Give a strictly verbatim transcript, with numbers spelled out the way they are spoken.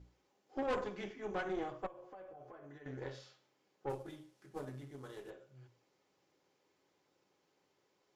Who want to give you money, uh, five point five million U S for free? People want to give you money like that. Mm.